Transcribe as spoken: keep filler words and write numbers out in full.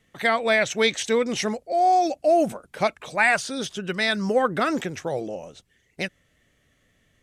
Out last week, students from all over cut classes to demand more gun control laws.